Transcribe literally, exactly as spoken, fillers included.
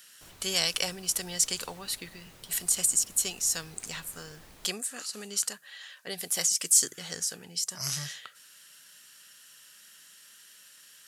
Det jeg ikke er minister mere, skal ikke overskygge de fantastiske ting, som jeg har fået gennemført som minister, og den fantastiske tid, jeg havde som minister. Mm-hmm.